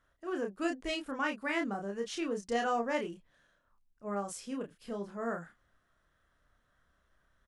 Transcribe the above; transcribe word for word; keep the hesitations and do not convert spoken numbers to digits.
It was a good thing for my grandmother that she was dead already, or else he would have killed her.